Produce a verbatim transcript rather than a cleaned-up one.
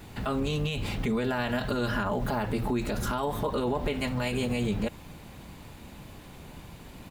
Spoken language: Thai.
เอางี้ๆถึงเวลานะเออหาโอกาสไปคุยกับเขาเขาเออว่าเป็นยังไงยังไงอย่างเงี้ย